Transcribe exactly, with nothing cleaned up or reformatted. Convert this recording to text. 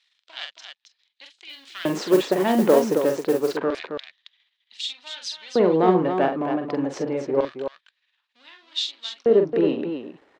But if the inference which the handbill suggested was correct, if she was really alone at that moment in the city of York, where was she likely to be?